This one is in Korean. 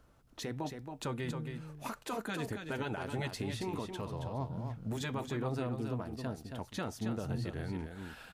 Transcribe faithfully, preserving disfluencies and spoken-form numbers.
제법, 제법적인 확정까지 됐다가 나중에 재심 거쳐서 무죄 받고 이런 사람들도 많지 않, 적지 않습니다, 사실은.